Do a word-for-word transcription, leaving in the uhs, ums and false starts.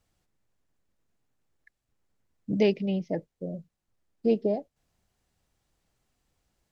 देख नहीं सकते। ठीक है।